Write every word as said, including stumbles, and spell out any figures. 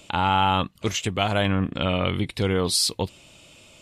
A určite Bahrain uh, Victorious od